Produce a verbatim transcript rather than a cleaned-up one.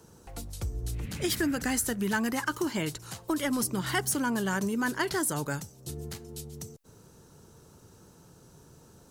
Ich bin begeistert, wie lange der Akku hält. Und er muss nur halb so lange laden wie mein alter Sauger.